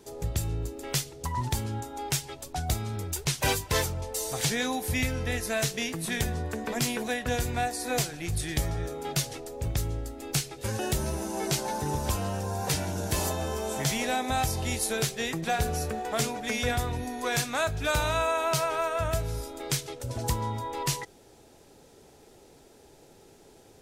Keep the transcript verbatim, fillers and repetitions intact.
Marcher au fil des habitudes, m'enivrer de ma solitude. Suivi la masse qui se déplace, en oubliant où est ma place.